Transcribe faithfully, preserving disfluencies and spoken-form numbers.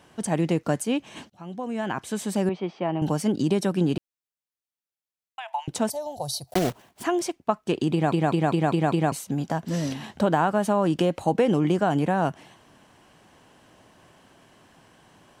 자료들까지 광범위한 압수수색을 실시하는 것은 이례적인 일이 멈춰 세운 것이고 상식 밖의 일이라 했습니다. 네. 더 나아가서 이게 법의 논리가 아니라